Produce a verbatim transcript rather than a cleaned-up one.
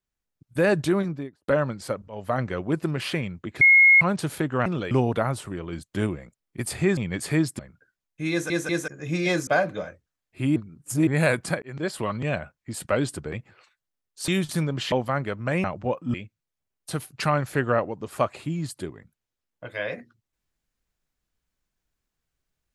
They're doing the experiments at Bolvangar with the machine because they're trying to figure out what Lord Asriel is doing. It's his, it's his thing. He is, he is, he is, he is a bad guy. He, yeah, in this one, yeah, he's supposed to be. So using the machine Bolvangar made out what Lee to f try and figure out what the fuck he's doing. Okay.